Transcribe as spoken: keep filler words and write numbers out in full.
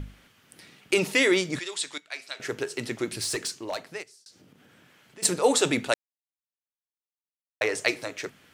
In theory, you could also group eighth-note triplets into groups of six like this. This would also be played as eighth-note triplets.